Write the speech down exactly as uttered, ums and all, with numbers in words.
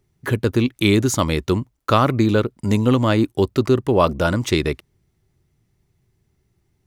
ഘട്ടത്തിൽ ഏത് സമയത്തും കാർ ഡീലർ നിങ്ങളുമായി ഒത്തുതീർപ്പ് വാഗ്ദാനം ചെയ്തേക്കാം.